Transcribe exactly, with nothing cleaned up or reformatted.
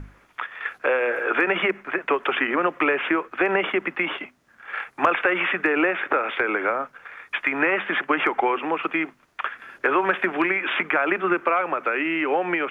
ε, δεν έχει, το, το συγκεκριμένο πλαίσιο δεν έχει επιτύχει. Μάλιστα έχει συντελέσει, θα σας έλεγα, στην αίσθηση που έχει ο κόσμος ότι εδώ μες στη Βουλή συγκαλύπτονται πράγματα ή όμοιος